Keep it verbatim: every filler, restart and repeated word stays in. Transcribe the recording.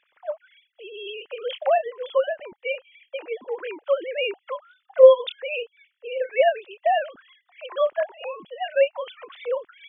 y, y los cuales no solamente en el momento del evento no se eh, rehabilitaron, sino también la reconstrucción